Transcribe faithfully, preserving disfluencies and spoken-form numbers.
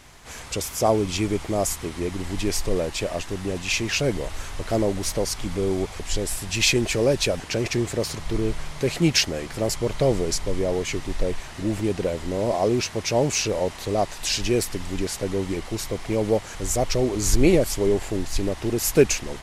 przez cały dziewiętnasty wiek, dwudziestolecie, aż do dnia dzisiejszego. Kanał Gustowski był przez dziesięciolecia częścią infrastruktury technicznej, transportowej. Spawiało się tutaj głównie drewno, ale już począwszy od lat trzydziestych dwudziestego wieku stopniowo zaczął zmieniać swoją funkcję na turystyczną.